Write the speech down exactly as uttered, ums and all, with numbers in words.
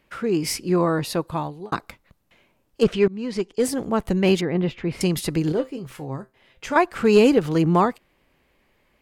increase your so-called luck. If your music isn't what the major industry seems to be looking for, try creatively marketing